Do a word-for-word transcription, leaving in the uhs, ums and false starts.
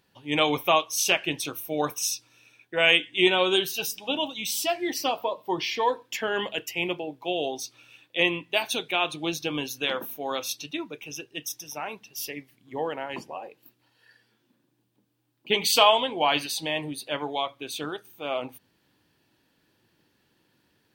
you know, without seconds or fourths, right? You know, there's just little, you set yourself up for short-term attainable goals, and that's what God's wisdom is there for us to do, because it, it's designed to save your and I's life. King Solomon, wisest man who's ever walked this earth, uh,